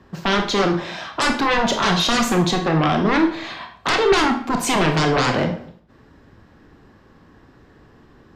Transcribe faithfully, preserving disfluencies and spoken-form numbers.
facem, atunci așa să începem anul, are mai puțină valoare.